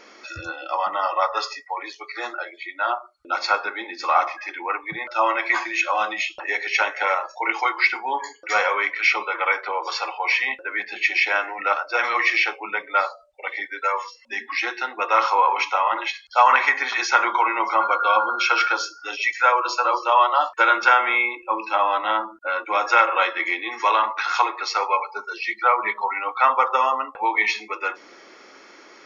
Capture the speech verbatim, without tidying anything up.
أوانا رادستي بوليس بكرين أجرينا ناتشاد بين إجراءات تيري وربجرين توانا كيتريش أوانيش يكشان كوري خوي بشتبو دواي أوي كشوا دقريته وبصر خوشي دبيت الشيشان ولا زعما أول شيء شقول لك لا كوركيد داو ديكوجيتن بداخل أوش تاوانش توانا كيتريش إسالو كورينو كان بداون شاشكس دجيك لا ولا سر أو تاوانا درنجامي أو تاوانا دوازار راي دقينين بلام خلق كسبابة دجيك لا ولا كورينو كان بداون بوجيشن بدل